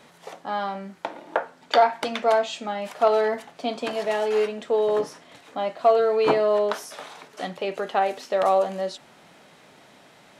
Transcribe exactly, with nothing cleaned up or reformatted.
um, drafting brush, my color tinting evaluating tools, my color wheels, and paper types. They're all in this.